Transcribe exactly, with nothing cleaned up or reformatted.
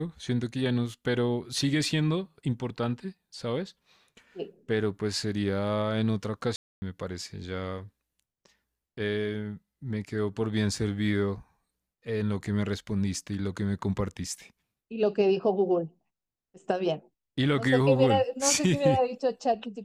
Siento que ya no, es- pero sigue siendo importante, ¿sabes? Sí. Pero pues sería en otra ocasión, me parece. Ya eh, me quedo por bien servido en lo que me respondiste y lo que me compartiste. Y lo que dijo Google, está bien. Y lo No que sé dijo qué hubiera, Google, no sé qué sí. hubiera dicho ChatGPT